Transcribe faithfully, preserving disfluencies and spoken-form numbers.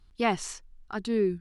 Yes, I do.